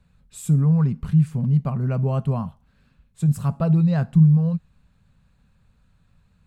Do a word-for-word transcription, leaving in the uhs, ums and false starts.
selon les prix fournis par le laboratoire. Ce ne sera pas donné à tout le monde.